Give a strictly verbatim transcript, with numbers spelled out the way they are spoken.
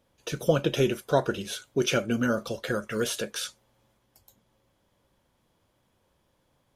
to quantitative properties which have numerical characteristics.